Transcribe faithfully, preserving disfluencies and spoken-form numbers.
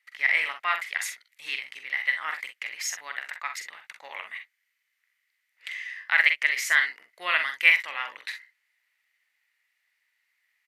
ja Eila Patjas Hiidenkivi-lehden artikkelissa vuodelta kaksituhattakolme. Artikkelissaan Kuoleman kehtolaulut